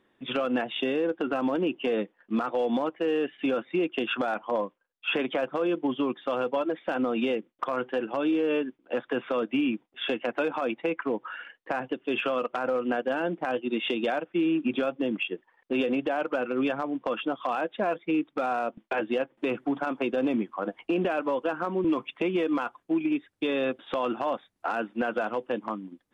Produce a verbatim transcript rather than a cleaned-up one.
اجرا نشه تا زمانی که مقامات سیاسی کشورها، شرکت‌های بزرگ، صاحبان صنایع، کارتل‌های اقتصادی، شرکت‌های های تک رو تحت فشار قرار ندن، تغییر شگرفی ایجاد نمیشه. یعنی در بر روی همون پاشنه خواهد چرخید و وضعیت بهبود هم پیدا نمی‌کنه. این در واقع همون نکته مقبولی است که سال‌هاست از نظرها پنهان بود.